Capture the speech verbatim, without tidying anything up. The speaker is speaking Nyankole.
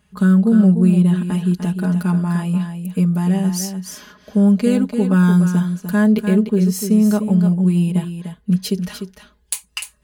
okukanga omugwira ahitaka nkamaya embaraasi konka erikubanza kandi erikuzisinga omugwira nikita.